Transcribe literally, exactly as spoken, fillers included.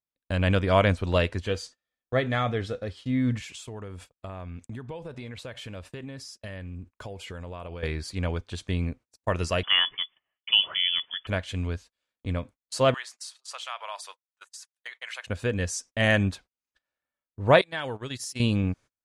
and I know the audience would like, is just right now there's a, a huge sort of, um, you're both at the intersection of fitness and culture in a lot of ways, you know, with just being part of the zeitgeist connection with, you know, celebrities and such not, but also the intersection of fitness. And right now we're really seeing